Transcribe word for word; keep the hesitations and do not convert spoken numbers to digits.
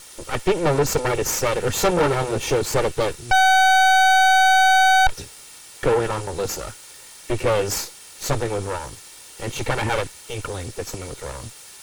I think Melissa might have said it, or someone on the show said it, that go in on Melissa because something was wrong. And she kind of had an inkling that something was wrong.